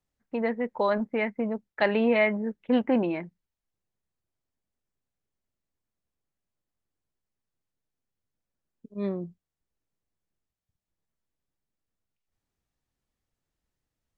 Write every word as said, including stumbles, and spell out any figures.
कि जैसे कौन सी ऐसी जो कली है जो खिलती नहीं है। हम्म।